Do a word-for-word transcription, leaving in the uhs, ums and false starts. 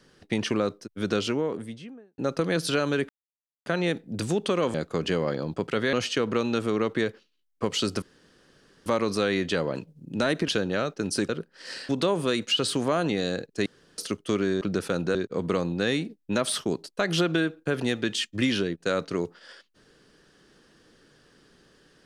pięciu lat wydarzyło. Widzimy natomiast, że Amerykanie dwutorowo jako działają. Poprawiają zdolności obronne w Europie poprzez dwa rodzaje działań. Najpierw ten cykl, budowę i przesuwanie tej struktury Defender obronnej na wschód, tak żeby pewnie być bliżej teatru